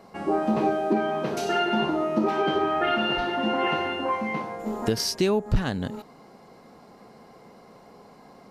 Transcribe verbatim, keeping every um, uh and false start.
The steel pan